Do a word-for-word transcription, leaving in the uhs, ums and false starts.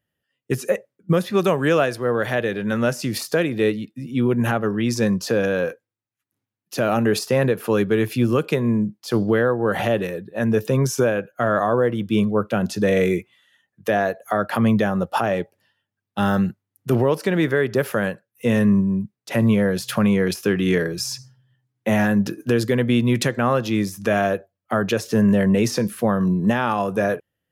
it's most people don't realize where we're headed, and unless you've studied it, you, you wouldn't have a reason to to understand it fully. But if you look into where we're headed and the things that are already being worked on today that are coming down the pipe, um, the world's going to be very different in ten years, twenty years, thirty years. And there's going to be new technologies that are just in their nascent form now that